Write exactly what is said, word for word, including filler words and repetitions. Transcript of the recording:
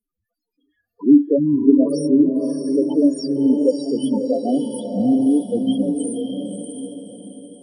Rue Camille Desmarchais, quatre-vingt-six mille quatre cent quarante Migné-Auxonne.